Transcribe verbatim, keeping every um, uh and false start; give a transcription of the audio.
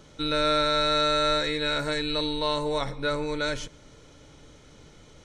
لا إله إلا الله وحده لا شريك